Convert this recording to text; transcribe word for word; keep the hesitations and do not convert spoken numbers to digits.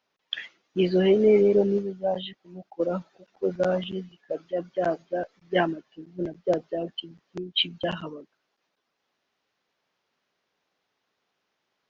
Izo hene rero nizo zaje kumukoraho kuko zaje zikarya ya matovu na bya byatsi byinshi byahabaga